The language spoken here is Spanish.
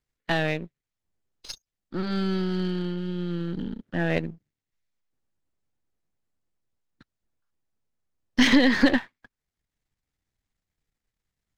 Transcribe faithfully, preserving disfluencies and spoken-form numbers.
A ver. Mm, a ver.